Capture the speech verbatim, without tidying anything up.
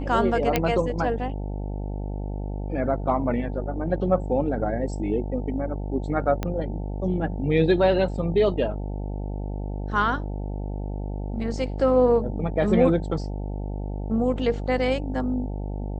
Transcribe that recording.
काम अरे यार वगैरह मैं तो कैसे मैं, चल रहा है? मेरा काम बढ़िया चल रहा है। मैंने तुम्हें फोन लगाया इसलिए क्योंकि मैंने पूछना था तुम तुम म्यूजिक वगैरह सुनती हो क्या? हाँ, म्यूजिक तो तुम्हें कैसे मूड म्यूजिक? मूड लिफ्टर है एकदम।